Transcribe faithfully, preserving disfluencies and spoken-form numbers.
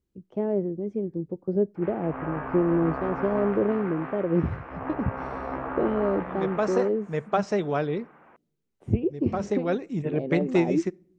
que a veces me siento un poco saturada, como que no sé hacia dónde reinventarme. Como de Me tanto pasa, es, me pasa igual, ¿eh? ¿sí? Me pasa igual y de Bueno, repente normal. dice,